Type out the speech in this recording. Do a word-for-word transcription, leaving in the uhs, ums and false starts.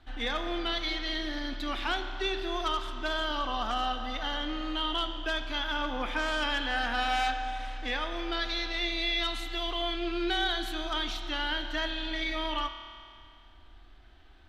يومئذ تحدث أخبارها بأن ربك أوحى لها يومئذ يصدر الناس أشتاتا ليروا